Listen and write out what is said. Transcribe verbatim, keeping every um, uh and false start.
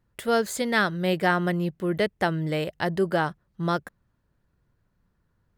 ꯇꯨꯌꯦꯜꯐ ꯁꯤꯅ ꯃꯦꯒꯥ ꯃꯅꯤꯄꯨꯔꯗ ꯇꯝꯂꯦ ꯑꯗꯨꯒ ꯃꯈꯥ